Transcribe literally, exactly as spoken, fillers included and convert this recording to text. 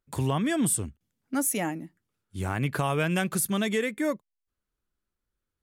Kullanmıyor musun? Nasıl yani? Yani kahvenden kısmına gerek yok.